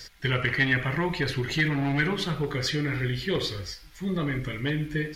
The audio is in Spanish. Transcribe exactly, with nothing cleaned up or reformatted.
De la pequeña parroquia surgieron numerosas vocaciones religiosas, fundamentalmente